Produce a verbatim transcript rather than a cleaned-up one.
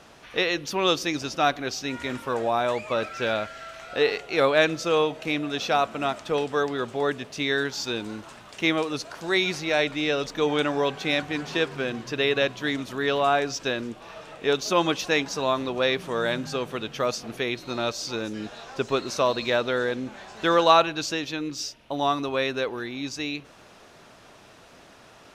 it's one of those things that's not going to sink in for a while, but uh, it, you know, Enzo came to the shop in October. We were bored to tears and came up with this crazy idea, let's go win a world championship, and today that dream's realized. And you know, so much thanks along the way for Enzo for the trust and faith in us and to put this all together. And there were a lot of decisions along the way that were easy.